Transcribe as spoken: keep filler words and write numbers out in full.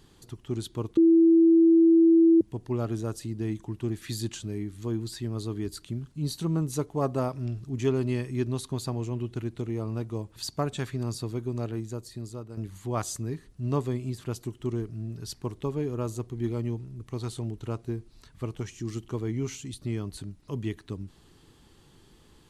struktury sportu, popularyzacji idei kultury fizycznej w województwie mazowieckim. Instrument zakłada udzielenie jednostkom samorządu terytorialnego wsparcia finansowego na realizację zadań własnych, nowej infrastruktury sportowej oraz zapobieganiu procesom utraty wartości użytkowej już istniejącym obiektom.